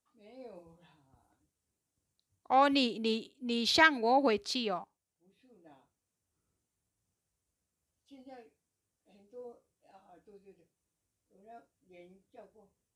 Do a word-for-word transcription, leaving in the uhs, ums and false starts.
没有啦。哦，你你你向我回去哦。不是啦，现在很多啊，对对对，有那人叫过。